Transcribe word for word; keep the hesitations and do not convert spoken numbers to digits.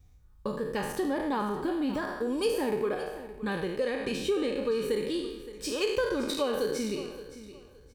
ఒక కస్టమర్ నా ముఖం మీద ఉమ్మేశాడు కూడా. నా దగ్గర టిష్యూ లేకపోయేసరికి చేత్తో తుడుచుకోవాల్సి వచ్చింది.